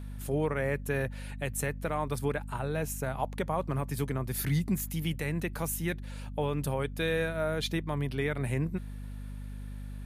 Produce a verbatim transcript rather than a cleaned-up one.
Vorräte et cetera. Und das wurde alles äh, abgebaut. Man hat die sogenannte Friedensdividende kassiert und heute äh, steht man mit leeren Händen.